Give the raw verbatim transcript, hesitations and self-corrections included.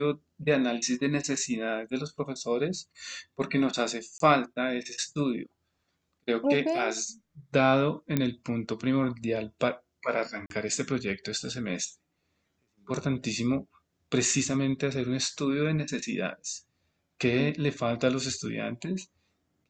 de análisis de necesidades de los profesores, porque nos hace falta ese estudio. Creo que Ok. has dado en el punto primordial pa- para arrancar este proyecto este semestre. Es importantísimo precisamente hacer un estudio de necesidades. ¿Qué le falta a los estudiantes?